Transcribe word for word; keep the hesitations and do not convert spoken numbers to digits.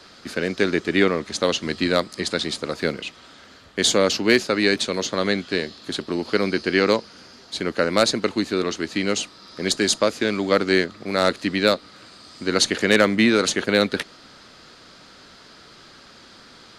Diferente el deterioro al que estaba sometida estas instalaciones. Eso a su vez había hecho no solamente que se produjera un deterioro, sino que además en perjuicio de los vecinos, en este espacio, en lugar de una actividad de las que generan vida, de las que generan tejido,